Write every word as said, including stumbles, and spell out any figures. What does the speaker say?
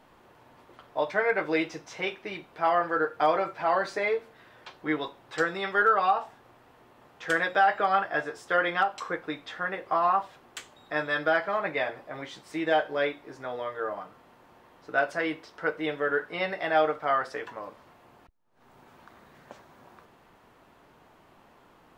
Alternatively, to take the power inverter out of power save, we will turn the inverter off, turn it back on as it's starting up, quickly turn it off, and then back on again, and we should see that light is no longer on. So that's how you put the inverter in and out of power save mode.